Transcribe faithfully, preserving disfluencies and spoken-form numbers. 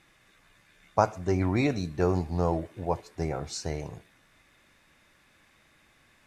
But they really don't know what they are saying.